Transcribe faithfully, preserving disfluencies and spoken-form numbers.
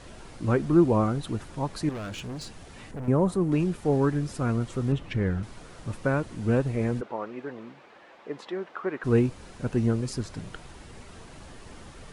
light blue eyes with foxy lashes, and he also leaned forward in silence from his chair, a fat red hand upon either knee, and stared critically at the young assistant.